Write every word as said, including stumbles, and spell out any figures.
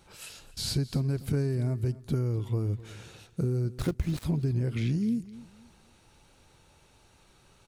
C'est en effet un vecteur euh, euh, très puissant d'énergie.